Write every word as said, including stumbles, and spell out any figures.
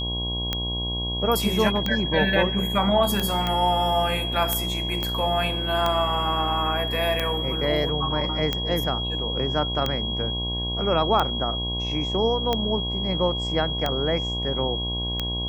Però sì, ci sono diciamo tipo le più famose sono i classici Bitcoin, uh, Ethereum, Ethereum Luna, es- esatto, esattamente. Allora, guarda, ci sono molti negozi anche all'estero